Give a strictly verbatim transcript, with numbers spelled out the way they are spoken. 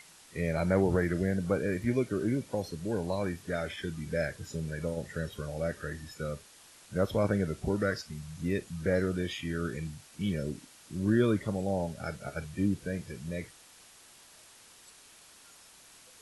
And I know we're ready to win. But if you look, if you look across the board, a lot of these guys should be back, assuming they don't transfer and all that crazy stuff. And that's why I think if the quarterbacks can get better this year and, you know, really come along, I, I do think that next